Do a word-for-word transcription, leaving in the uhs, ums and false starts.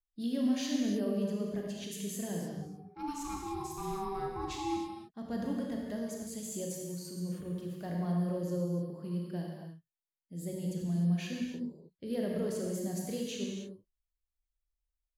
Ее машину я увидела практически сразу. Она сходила с на обочине. А подруга топталась по соседству, сунув руки в карманы розового пуховика. Заметив мою машинку, Вера бросилась навстречу